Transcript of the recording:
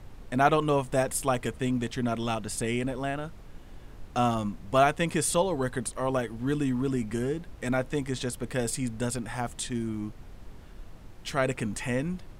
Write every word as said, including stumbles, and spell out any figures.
And I don't know if that's like a thing that you're not allowed to say in Atlanta. Um, but I think his solo records are like really, really good. And I think it's just because he doesn't have to try to contend